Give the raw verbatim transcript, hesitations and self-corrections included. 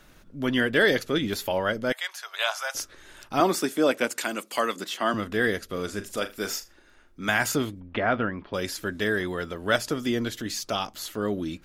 when you're at Dairy Expo, you just fall right back into it. Yeah. That's, I honestly feel like that's kind of part of the charm of Dairy Expo is it's like this massive gathering place for dairy where the rest of the industry stops for a week.